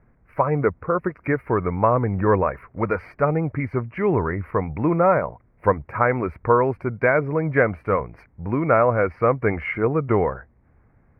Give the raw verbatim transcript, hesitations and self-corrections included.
Find the perfect gift for the mom in your life with a stunning piece of jewelry from Blue Nile. From timeless pearls to dazzling gemstones, Blue Nile has something she'll adore.